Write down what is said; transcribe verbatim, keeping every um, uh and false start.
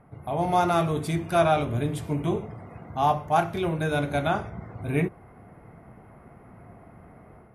అవమానాలు చీత్కారాలు భరించుకుంటూ ఆ పార్టీలో ఉండేదానికన్నా రెండు